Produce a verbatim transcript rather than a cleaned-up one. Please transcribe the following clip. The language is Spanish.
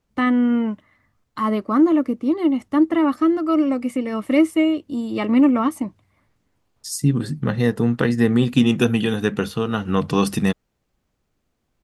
están adecuando a lo que tienen, están trabajando con lo que se les ofrece y al menos lo hacen. Sí, pues imagínate un país de mil quinientos millones de personas, no todos tienen